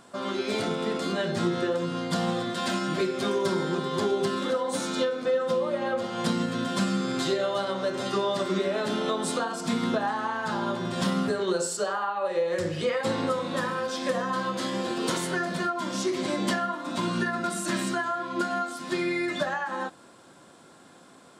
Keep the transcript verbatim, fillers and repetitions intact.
Líbit nebudem, my tu hudbu prostě milujem, děláme to jenom z lásky k vám, tenhle sál je jenom náš chrám. Jsme tam všichni tam, budeme si s náma zpívat.